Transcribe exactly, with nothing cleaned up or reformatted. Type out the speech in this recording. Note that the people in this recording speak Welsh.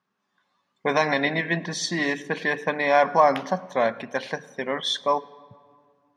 Roedd angen i ni fynd yn syth felly aethon ni â'r blant adre gyda'r llythyr o'r ysgol.